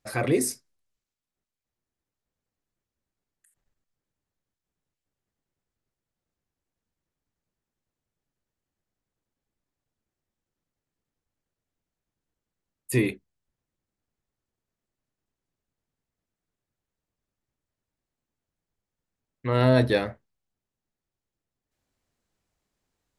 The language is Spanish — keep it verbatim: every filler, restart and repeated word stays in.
Harleys. Sí. Ah, ya.